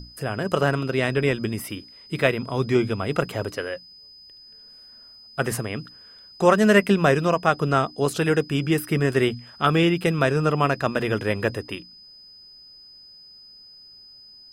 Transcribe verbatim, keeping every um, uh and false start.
ിലാണ് പ്രധാനമന്ത്രി Anthony Albanese ഇക്കാര്യം ഔദ്യോഗികമായി പ്രഖ്യാപിച്ചത്. അതേസമയം കുറഞ്ഞ നിരക്കിൽ മരുന്നുറപ്പാക്കുന്ന ഓസ്ട്രേലിയയുടെ പി ബി എസ് സ്കീമിനെതിരെ അമേരിക്കൻ മരുന്ന് നിർമ്മാണ കമ്പനികൾ രംഗത്തെത്തി.